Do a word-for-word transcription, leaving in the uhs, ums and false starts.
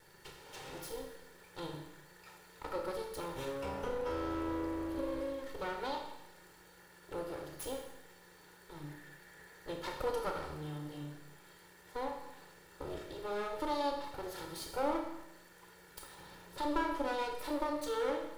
뭐지? 응. 아까 꺼졌죠? 그 다음에 여기 어디지? 응. 네, 바코드가 나오네요. 네. 그래서 이 번 프렛 바코드 잡으시고 삼 번 프렛 삼 번 줄